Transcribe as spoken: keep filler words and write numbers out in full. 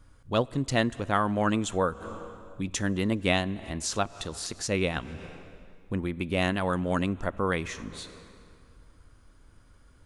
Well content with our morning's work, we turned in again and slept till six a m when we began our morning preparations.